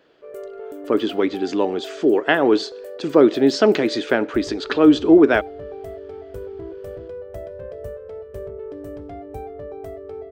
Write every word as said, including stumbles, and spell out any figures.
Voters waited as long as four hours to vote, and in some cases found precincts closed or without